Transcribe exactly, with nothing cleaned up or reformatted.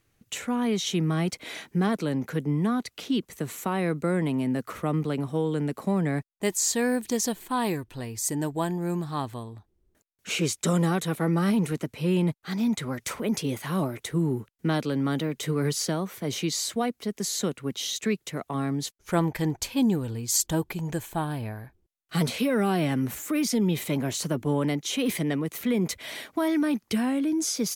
Try as she might, Madeline could not keep the fire burning in the crumbling hole in the corner that served as a fireplace in the one-room hovel. "She's done out of her mind with the pain, and into her twentieth hour, too," Madeline muttered to herself as she swiped at the soot which streaked her arms from continually stoking the fire. "And here I am, freezing me fingers to the bone and chafing them with flint, while my darling sister